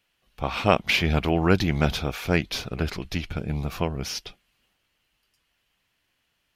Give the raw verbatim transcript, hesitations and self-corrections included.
Perhaps she had already met her fate a little deeper in the forest.